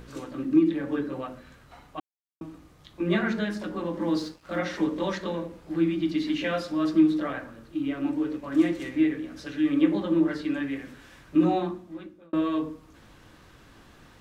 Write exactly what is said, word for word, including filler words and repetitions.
там, Дмитрия Быкова. У меня рождается такой вопрос: хорошо, то, что вы видите сейчас, вас не устраивает. И я могу это понять, я верю. Я, к сожалению, не был давно в России, но верю. Но вы, э,